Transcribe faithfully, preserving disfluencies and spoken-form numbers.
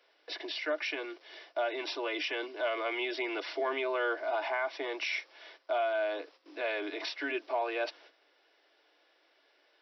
construction uh, insulation. Um, I'm using the Formular uh, half-inch uh, uh, extruded polyester.